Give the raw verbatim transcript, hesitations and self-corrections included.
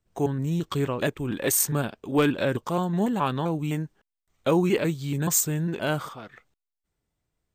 كوني قراءة الأسماء والأرقام والعناوين أو أي نص آخر.